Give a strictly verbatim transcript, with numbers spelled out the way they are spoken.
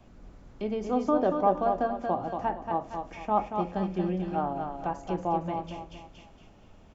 It is also the proper term for a type of shot taken during a basketball match.